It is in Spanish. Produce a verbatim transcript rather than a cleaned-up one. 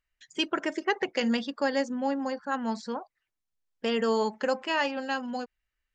Sí, porque fíjate que en México él es muy, muy famoso, pero creo que hay una muy